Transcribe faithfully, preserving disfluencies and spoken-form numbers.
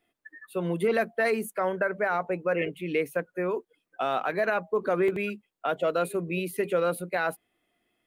सो so, मुझे लगता है इस काउंटर पे आप एक बार एंट्री ले सकते हो। uh, अगर आपको कभी भी चौदह सौ बीस से चौदह सौ के आस